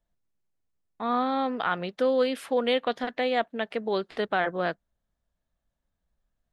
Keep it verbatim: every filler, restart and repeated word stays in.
আম, আমি তো ওই ফোনের কথাটাই আপনাকে বলতে পারবো